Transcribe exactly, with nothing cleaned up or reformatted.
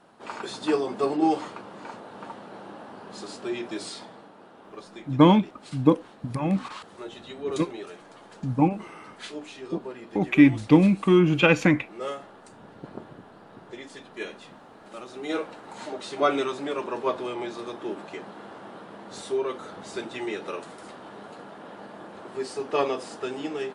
сделан давно, состоит из простых деталей. Donc, donc, Значит, его размеры. Donc, общие габариты ok, donc je dirais cinq. На тридцать пять. Размер, максимальный размер обрабатываемой заготовки сорок сантиметров. Высота над станиной